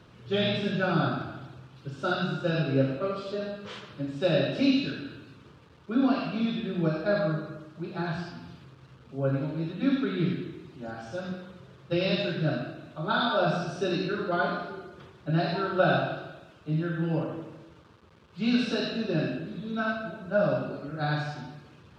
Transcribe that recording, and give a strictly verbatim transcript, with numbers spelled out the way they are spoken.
James and John, the sons of Zebedee, approached him and said, "Teacher, we want you to do whatever we ask you." "What do you want me to do for you?" he asked them. They answered him, "Allow us to sit at your right and at your left in your glory." Jesus said to them, "You do not know what you're asking.